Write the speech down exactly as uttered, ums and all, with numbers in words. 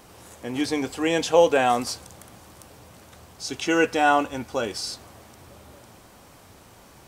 and using the three inch hold downs, secure it down in place.